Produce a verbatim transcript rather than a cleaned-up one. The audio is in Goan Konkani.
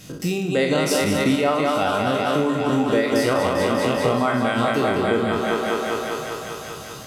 तीन बॅगां सिंथिया कारमेल कोल्ड ब्रू बॅग्सच्या ऑर्डरीचें प्रमाण मेळ्ळां तें उडोवं